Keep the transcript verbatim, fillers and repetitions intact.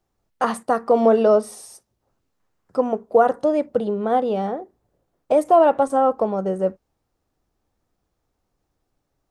hasta como los, como cuarto de primaria. Esto habrá pasado como desde